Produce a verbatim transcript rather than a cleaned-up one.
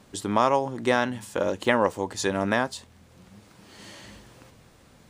Here's the model again, if uh, the camera will focus in on that.